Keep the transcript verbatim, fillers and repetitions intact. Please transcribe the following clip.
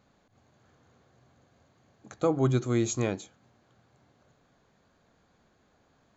кто будет выяснять